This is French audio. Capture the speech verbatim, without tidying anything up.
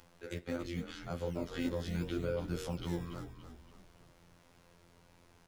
Et perdu avant d'entrer dans une demeure de fantômes.